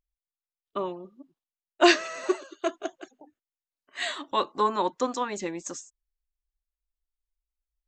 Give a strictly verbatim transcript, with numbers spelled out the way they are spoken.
어. 어, 너는 어떤 점이 재밌었어?